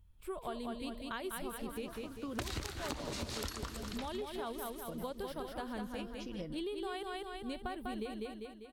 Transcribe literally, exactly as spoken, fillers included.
pro Olympic আইস হকিতে মলিশ house গত সপ্তাহান্তে ইলিনয়ের নেপারভিলে